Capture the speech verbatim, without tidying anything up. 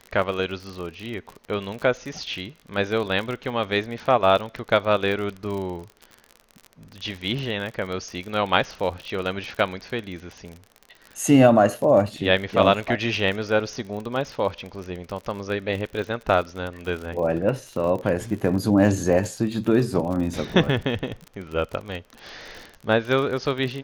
Cavaleiros do Zodíaco, eu nunca assisti, mas eu lembro que uma vez me falaram que o Cavaleiro do de Virgem, né, que é o meu signo, é o mais forte. Eu lembro de ficar muito feliz, assim. Sim, é o mais forte. E aí me falaram que o de Gêmeos era o segundo mais forte, inclusive. Então estamos aí bem representados, né, no desenho. Olha só, parece que temos um exército de dois homens agora. Exatamente. Mas eu, eu sou virginiano